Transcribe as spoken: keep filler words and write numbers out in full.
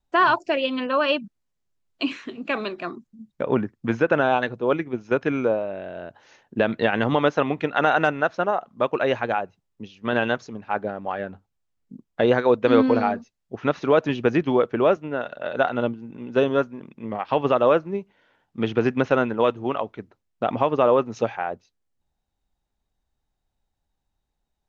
ده اكتر يعني اللي هو ايه. كمل كمل. اقول بالذات انا يعني كنت بقول لك بالذات ال لم يعني هم مثلا ممكن انا انا النفس انا باكل اي حاجه عادي، مش مانع نفسي من حاجه معينه، اي حاجه قدامي باكلها امم. عادي، وفي نفس الوقت مش بزيد و- في الوزن. آه، لا انا أنا زي ما وزن محافظ على وزني، مش بزيد مثلا اللي هو دهون او كده، لا محافظ على وزني صحي عادي.